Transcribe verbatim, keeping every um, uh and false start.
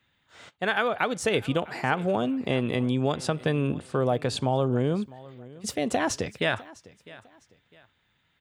And I, I would say if you don't have one and, and you want something for like a smaller room, it's fantastic. Yeah.